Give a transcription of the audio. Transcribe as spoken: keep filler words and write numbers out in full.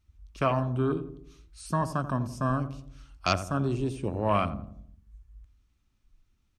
quarante-deux, cent cinquante-cinq à Saint-Léger-sur-Roanne